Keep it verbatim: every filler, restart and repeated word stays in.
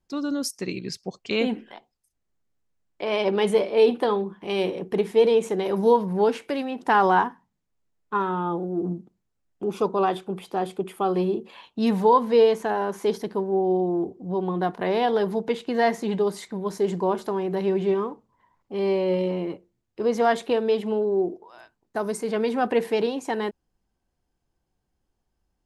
tudo nos trilhos, porque Sim, é, mas é, é, então, é preferência, né? Eu vou, vou experimentar lá a, o, o chocolate com pistache que eu te falei e vou ver essa cesta que eu vou, vou mandar para ela. Eu vou pesquisar esses doces que vocês gostam aí da região. É, eu, mas eu acho que é mesmo, talvez seja a mesma preferência, né?